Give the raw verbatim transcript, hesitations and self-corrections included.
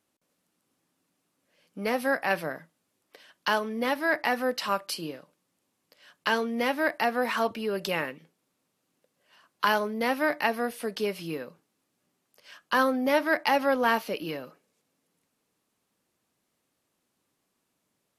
Never ever. I'll never ever talk to you. I'll never ever help you again. I'll never ever forgive you. I'll never ever laugh at you.